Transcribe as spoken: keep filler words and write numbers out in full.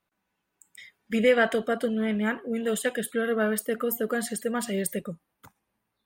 Bide bat topatu nuenean Windowsek Explorer babesteko zeukan sistema saihesteko.